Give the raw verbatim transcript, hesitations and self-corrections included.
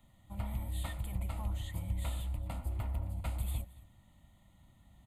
και εντυπώσεις.